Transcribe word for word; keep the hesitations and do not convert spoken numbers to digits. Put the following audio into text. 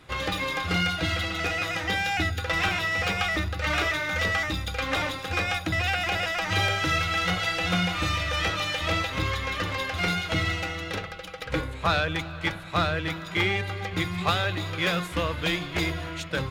حالك كيف حالك كيف كيف حالك يا صبية؟ اشتقت